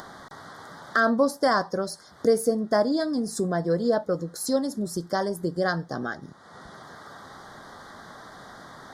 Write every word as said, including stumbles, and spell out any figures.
Ambos teatros presentarían en su mayoría producciones musicales de gran tamaño.